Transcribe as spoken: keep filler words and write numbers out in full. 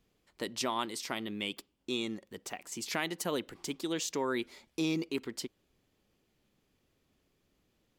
that John is trying to make in the text. He's trying to tell a particular story in a particular